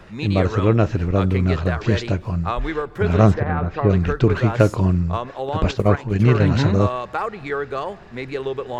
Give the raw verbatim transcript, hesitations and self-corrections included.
en Barcelona, celebrando una gran fiesta con una gran celebración litúrgica con la pastoral juvenil en la Sagrada.